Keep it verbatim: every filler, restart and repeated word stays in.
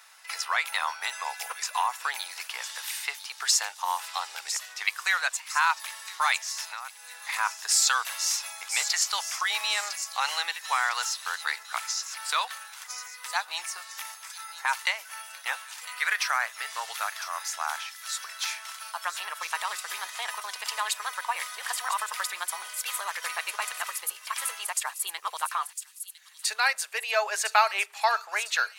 Because right now, Mint Mobile is offering you the gift of fifty percent off unlimited. To be clear, that's half price, not half the service. Mint is still premium, unlimited wireless for a great price. So, that means a half day, yeah? Give it a try at mintmobile.com slash switch. Upfront payment of forty-five dollars for three-month plan, equivalent to fifteen dollars per month required. New customer offer for first three months only. Speed slow after thirty-five gigabytes if network's busy. Taxes and fees extra. See mint mobile dot com. Tonight's video is about a park ranger.